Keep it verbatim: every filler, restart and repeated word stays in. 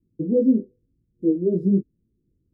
It wasn't, it wasn't